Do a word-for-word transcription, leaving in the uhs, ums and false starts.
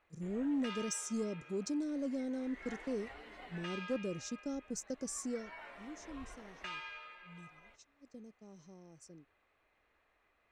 Rome नगरस्य भोजनालयानां कृते मार्गदर्शिकापुस्तकस्य अनुशंसाः निराशाजनकाः आसन्।